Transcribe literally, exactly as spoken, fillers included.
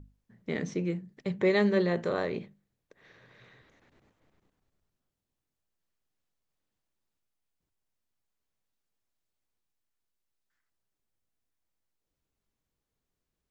Eh, Así que esperándola todavía.